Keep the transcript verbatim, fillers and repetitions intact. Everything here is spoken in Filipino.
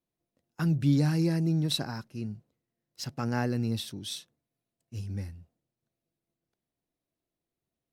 ang biyaya ninyo sa akin. Sa pangalan ni Jesus. Amen.